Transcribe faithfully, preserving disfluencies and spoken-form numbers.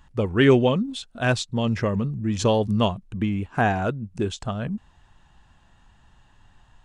"The real ones?" asked Moncharmin, resolved not to be had this time.